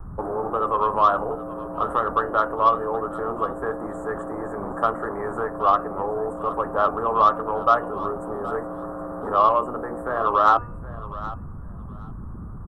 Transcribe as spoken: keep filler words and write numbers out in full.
A little bit of a revival. I'm trying to bring back a lot of the older tunes like fifties, sixties, and country music, rock and roll, stuff like that, real rock and roll, back to the roots music. You know, I wasn't a big fan of rap.